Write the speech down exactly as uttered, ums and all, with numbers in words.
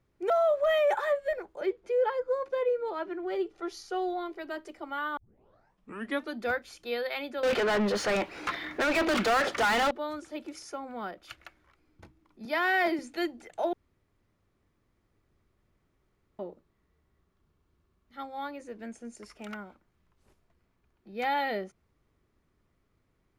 No way! I've been... Dude, I love that emote. I've been waiting for so long for that to come out. We got the dark scale. I need to look at that in just a second. Then we got the dark dino bones. Thank you so much. Yes! The... Oh... oh. How long has it been since this came out? Yes!